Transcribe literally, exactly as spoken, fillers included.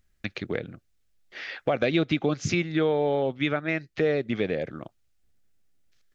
anche quello. Guarda, io ti consiglio vivamente di vederlo.